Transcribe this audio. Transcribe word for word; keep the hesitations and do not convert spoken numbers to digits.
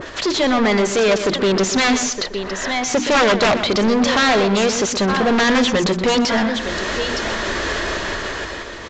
After General Menezes had been dismissed, Sophia adopted an entirely new system for the management of Peter.